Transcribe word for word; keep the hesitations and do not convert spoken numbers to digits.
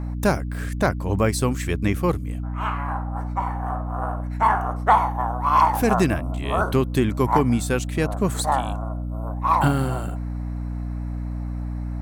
Tak, tak, obaj są w świetnej formie. Ferdynandzie, to tylko komisarz Kwiatkowski. A...